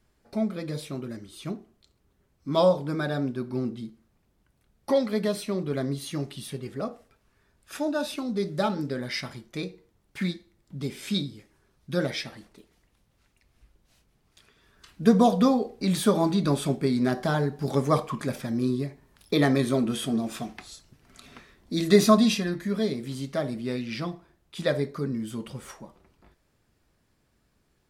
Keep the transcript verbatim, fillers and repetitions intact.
Congrégation de la Mission. Mort de Madame de Gondi. Congrégation de la Mission qui se développe. Fondation des Dames de la Charité, puis des Filles de la Charité. De Bordeaux, il se rendit dans son pays natal pour revoir toute la famille et la maison de son enfance. Il descendit chez le curé et visita les vieilles gens qu'il avait connus autrefois.